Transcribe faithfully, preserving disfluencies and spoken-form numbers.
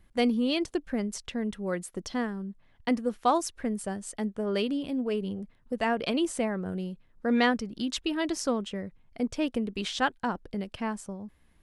Then he and the prince turned towards the town, and the false princess and the lady-in-waiting, without any ceremony, were mounted each behind a soldier and taken to be shut up in a castle.